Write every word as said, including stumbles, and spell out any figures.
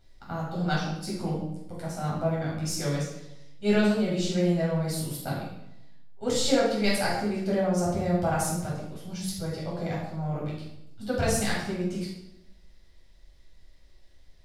a toho nášho cyklu, pokiaľ sa bavíme o pé cé ó es, je rozhodne vyživenie nervovej sústavy. Určite robte viac aktivít, ktoré vám zapínajú parasympatikus. Možno si poviete, OK, ako mám robiť. Sú to presne aktivity,